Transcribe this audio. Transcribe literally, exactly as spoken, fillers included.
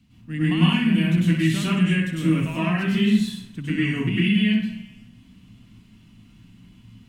Remind them to be subject to authorities, to be obedient,